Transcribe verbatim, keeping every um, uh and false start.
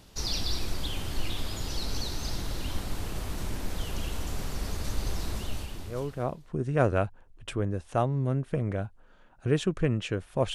Held up with the other between the thumb and finger, a little pinch of phosphorus